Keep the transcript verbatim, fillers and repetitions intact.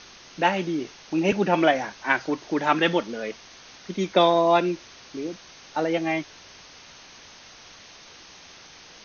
ได้ดิมึงให้กูทำอะไรอ่ะอ่ะกูกูทำได้หมดเลยพิธีกรหรืออะไรยังไง